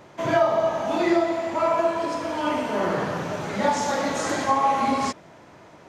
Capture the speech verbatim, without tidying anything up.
Bill, William Robert is the money burner. Yes, I can say all these.